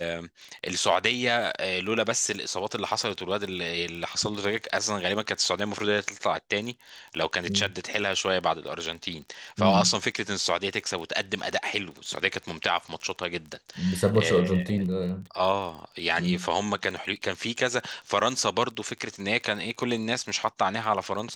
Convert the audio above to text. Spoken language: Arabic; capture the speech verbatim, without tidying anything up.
السعوديه لولا بس الاصابات اللي حصلت والواد اللي اللي حصل له تراجيك، اصلا غالبا كانت السعوديه المفروض هي تطلع التاني لو كانت مم. شدت حيلها شويه بعد الارجنتين. فهو مم. اصلا فكره ان السعوديه تكسب وتقدم اداء حلو، السعوديه كانت ممتعه في ماتشاتها جدا. بسبب ماتش الارجنتين اه ده يعني. آه، يعني مم. فهم كانوا حلو، كان في كذا. فرنسا برضو فكره ان هي كان ايه، كل الناس مش حاطه عينيها على فرنسا